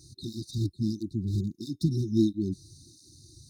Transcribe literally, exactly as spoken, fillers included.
Can you take me into the ultimately was